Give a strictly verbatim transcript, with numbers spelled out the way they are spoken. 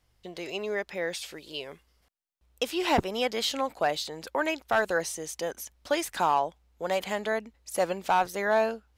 and do any repairs for you. If you have any additional questions or need further assistance, please call one eight hundred, seven five zero,